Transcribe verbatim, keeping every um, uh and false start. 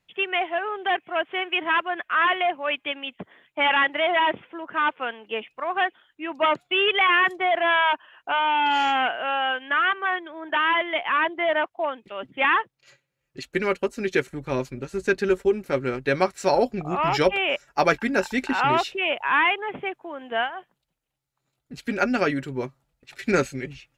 Stimme hundert Prozent, wir haben alle heute mit Herrn Andreas Flughafen gesprochen, über viele andere äh, äh, Namen und alle andere Kontos, ja? Ich bin aber trotzdem nicht der Flughafen, das ist der Telefonvermittler. Der macht zwar auch einen guten okay. Job, aber ich bin das wirklich nicht. Okay, eine Sekunde. Ich bin ein anderer YouTuber. Ich bin das nicht.